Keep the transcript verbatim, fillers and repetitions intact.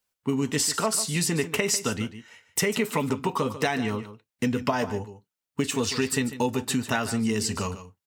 we will discuss using a case study taken from the book of Daniel in the Bible, which was written over two thousand years ago.